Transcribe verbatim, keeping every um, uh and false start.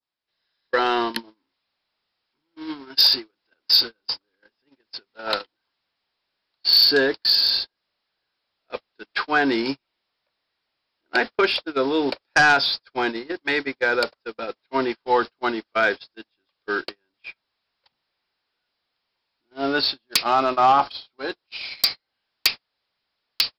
from, hmm, let's see what that says there. I think it's about six up to twenty. And I pushed it a little past twenty. It maybe got up to about twenty-four, twenty-five stitches per inch. Now this is your on and off switch.